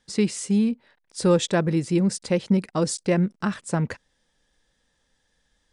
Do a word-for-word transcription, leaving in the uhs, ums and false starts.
sich sie zur Stabilisierungstechnik aus dem Achtsamkeit